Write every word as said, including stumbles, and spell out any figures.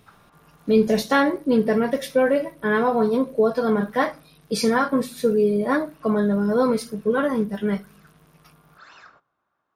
Mentrestant, l'Internet Explorer anava guanyant quota de mercat i s'anava consolidant com el navegador més popular d'Internet.